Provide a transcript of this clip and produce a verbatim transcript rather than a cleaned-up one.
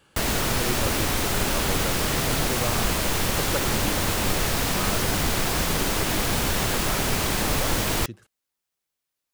Ostatní